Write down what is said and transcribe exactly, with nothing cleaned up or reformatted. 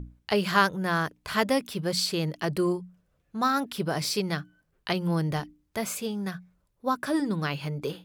ꯑꯩꯍꯥꯛꯅ ꯊꯥꯗꯈꯤꯕ ꯁꯦꯟ ꯑꯗꯨ ꯃꯥꯡꯈꯤꯕ ꯑꯁꯤꯅ ꯑꯩꯉꯣꯟꯗ ꯇꯁꯦꯡꯅ ꯋꯥꯈꯜ ꯅꯨꯡꯉꯥꯏꯍꯟꯗꯦ ꯫